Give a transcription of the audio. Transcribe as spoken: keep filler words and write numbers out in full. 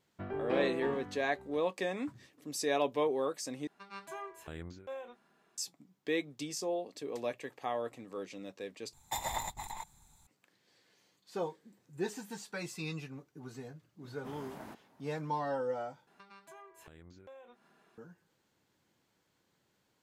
All right, here with Jack Wilkin from Seattle Boat Works, and he's big diesel to electric power conversion that they've just... So this is the space the engine was in. It was a little Yanmar uh,